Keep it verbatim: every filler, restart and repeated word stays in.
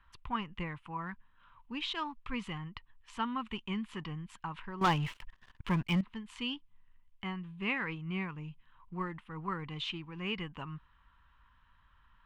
point, therefore, we shall present some of the incidents of her life from infancy, and very nearly word for word as she related them.